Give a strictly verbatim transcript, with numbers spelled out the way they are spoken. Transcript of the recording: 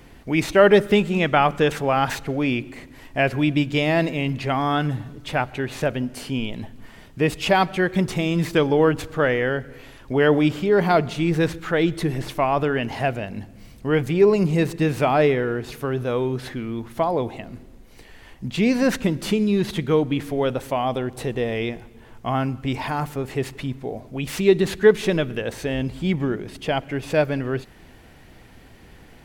We started thinking about this last week as we began in John chapter seventeen. This chapter contains the Lord's Prayer, where we hear how Jesus prayed to his Father in heaven, revealing his desires for those who follow him. Jesus continues to go before the Father today on behalf of his people. We see a description of this in Hebrews chapter seven, verse.